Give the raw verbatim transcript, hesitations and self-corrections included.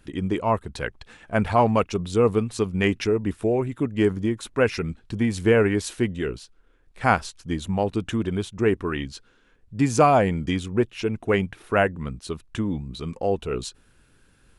in the architect, and how much observance of nature before he could give the expression to these various figures, cast these multitudinous draperies, design these rich and quaint fragments of tombs and altars.